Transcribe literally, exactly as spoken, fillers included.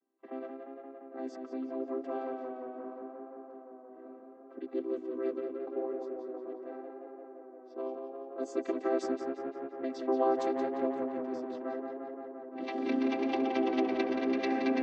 Basically overdrive. Pretty good with the rhythm and the chords and stuff like that. So that's the comparison. Thanks for watching and don't forget to subscribe.